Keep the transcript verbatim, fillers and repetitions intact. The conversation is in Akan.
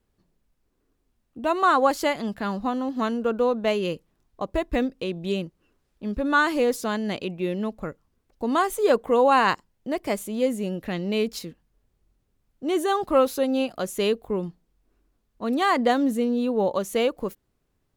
Dɔm a wɔhyɛ nkanhɔ no hɔn dodow bɛyɛ ɔpepem ebien, mpem ahanson na aduonu kor. Kumasi yɛ kurow a ne kɛseyɛ dzi nkan n'ekyir. Ne dzin kor nso nye Osɛe kurom. Onyaa dɛm dzin yi wɔ Osɛe Koffi